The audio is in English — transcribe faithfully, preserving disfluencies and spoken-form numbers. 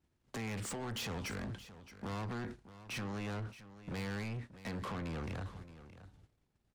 They had four children, Robert, Julia, Mary, and Cornelia.